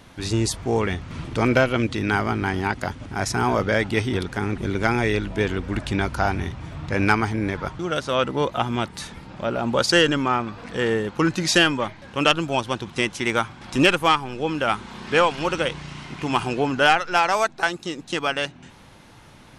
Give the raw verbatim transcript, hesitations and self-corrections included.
Zinspore Tondaram Tinava Nayaka, Asan Wabag Hill Kang, Ilganga El Bel Burkina Kane, the Namahan Neba. You saw go Ahmad. Well, I'm saying, ma'am, a politics chamber, Tondaram Bons want to take Chiliga. Tineta Hongomda, Beo Modaga, to my home, the Larawa tanking Kibale.